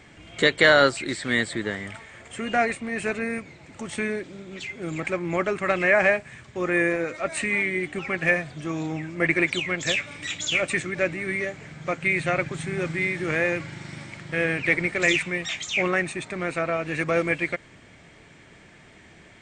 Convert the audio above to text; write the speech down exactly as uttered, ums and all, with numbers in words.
क्या क्या इसमें सुविधाएं हैं? सुविधा इसमें सर कुछ मतलब मॉडल थोड़ा नया है और अच्छी इक्विपमेंट है, जो मेडिकल इक्विपमेंट है, अच्छी सुविधा दी हुई है। बाकी सारा कुछ अभी जो है टेक्निकल है, इसमें ऑनलाइन सिस्टम है सारा, जैसे बायोमेट्रिक